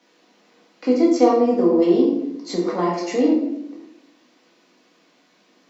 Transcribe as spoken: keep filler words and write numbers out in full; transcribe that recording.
Could you tell me the way to Clive Street?